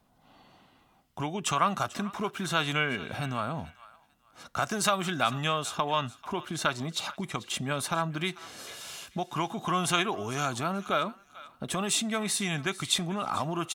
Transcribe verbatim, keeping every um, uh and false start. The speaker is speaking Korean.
그리고 저랑 같은 프로필 사진을 해놔요. 같은 사무실 남녀 사원 프로필 사진이 자꾸 겹치면 사람들이 뭐 그렇고 그런 사이를 오해하지 않을까요? 저는 신경이 쓰이는데 그 친구는 아무렇지